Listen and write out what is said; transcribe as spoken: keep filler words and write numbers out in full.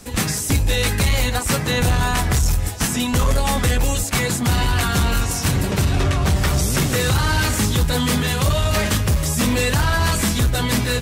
Si te quedas o te vas, si no, no me busques más. Si te vas, yo también me voy. Si me das, yo también te